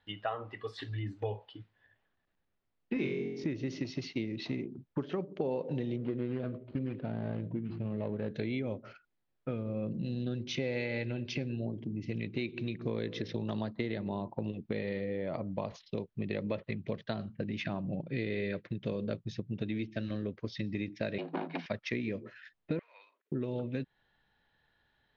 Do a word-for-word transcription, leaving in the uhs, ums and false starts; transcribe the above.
di tanti possibili sbocchi. Sì, sì, sì, sì, sì, sì, sì. Purtroppo nell'ingegneria chimica in cui mi sono laureato io, eh, non c'è non c'è molto disegno tecnico e c'è solo una materia, ma comunque a basso, come dire, a bassa importanza, diciamo, e appunto da questo punto di vista non lo posso indirizzare che faccio io, però lo vedo